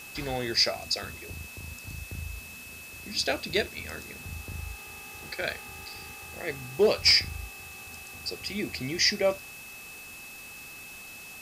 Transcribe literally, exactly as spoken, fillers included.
all your shots, aren't you? You're just out to get me, aren't you? Okay. Alright, Butch. It's up to you. Can you shoot out